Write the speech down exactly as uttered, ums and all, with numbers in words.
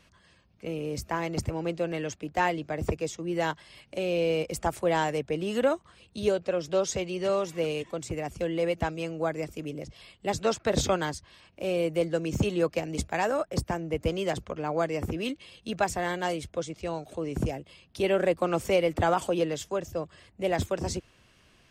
que está en este momento en el hospital y parece que su vida eh, está fuera de peligro, y otros dos heridos de consideración leve, también guardias civiles. Las dos personas eh, del domicilio que han disparado están detenidas por la Guardia Civil y pasarán a disposición judicial. Quiero reconocer el trabajo y el esfuerzo de las fuerzas y